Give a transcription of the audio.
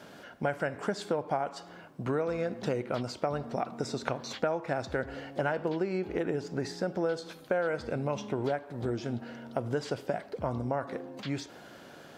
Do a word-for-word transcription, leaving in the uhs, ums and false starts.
My friend Chris Philpott's brilliant take on the spelling plot. This is called Spellcaster, and I believe it is the simplest, fairest, and most direct version of this effect on the market. You